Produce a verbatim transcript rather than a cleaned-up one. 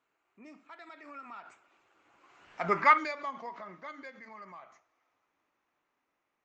nin hadama di wala mat abe gambe banko kan gambe bi wala mat